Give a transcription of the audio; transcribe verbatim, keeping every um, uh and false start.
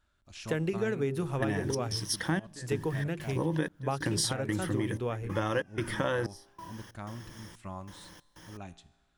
चंडीगढ़ वेझो हवाई अड्डो आहे जेको हिन खे बाक़ी भारत सां जोड़ींदो आहे।